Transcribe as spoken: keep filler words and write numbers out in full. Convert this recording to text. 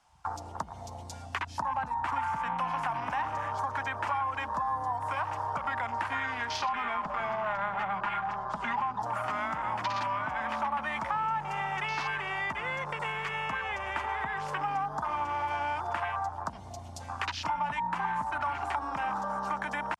Je m'en bats les couilles, c'est dangereux, ça me met. Je vois que des bras ou des bras en fer. Baby gun crie et chante de l'enfer. Sur un gros fer, bah ouais. Je sors la bécane, je me la colle. Je m'en bats les couilles, c'est dangereux, ça me met. Je vois que des